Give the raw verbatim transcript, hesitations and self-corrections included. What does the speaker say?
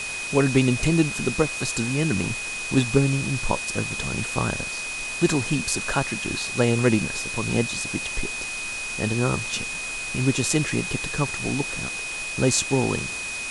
What had been intended for the breakfast of the enemy was burning in pots over tiny fires. Little heaps of cartridges lay in readiness upon the edges of each pit, and an armchair, in which a sentry had kept a comfortable lookout, lay sprawling,